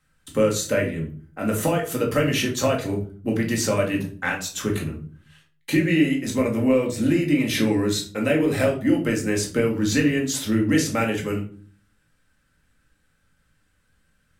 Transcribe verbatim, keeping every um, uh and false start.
Spurs Stadium, and the fight for the Premiership title will be decided at Twickenham. Q B E is one of the world's leading insurers, and they will help your business build resilience through risk management,